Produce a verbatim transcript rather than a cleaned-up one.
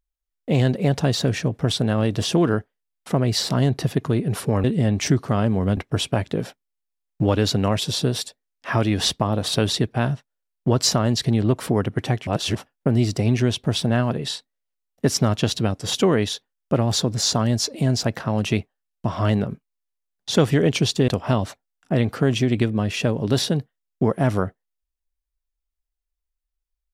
and antisocial personality disorder from a scientifically informed and true crime oriented perspective. What is a narcissist? How do you spot a sociopath? What signs can you look for to protect yourself from these dangerous personalities? It's not just about the stories, but also the science and psychology behind them. So if you're interested in mental health, I'd encourage you to give my show a listen wherever